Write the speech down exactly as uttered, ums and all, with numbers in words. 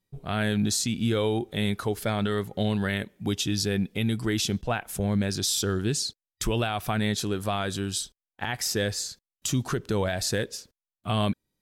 I am the C E O and co-founder of OnRamp, which is an integration platform as a service to allow financial advisors access to crypto assets. Um,